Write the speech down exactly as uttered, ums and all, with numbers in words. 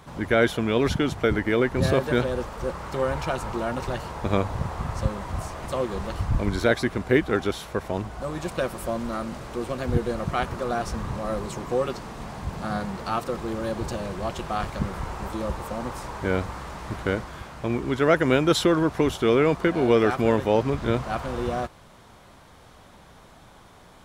The guys from the other schools play the Gaelic and yeah, stuff, they yeah? It, they were interested to learn it, like. Uh-huh. So it's, it's all good, like. And we just actually compete, or just for fun? No, we just play for fun, and there was one time we were doing a practical lesson where it was recorded, and after we were able to watch it back and review our performance. Yeah, okay. And would you recommend this sort of approach to other young people, uh, where there's more involvement? Yeah. Definitely, yeah.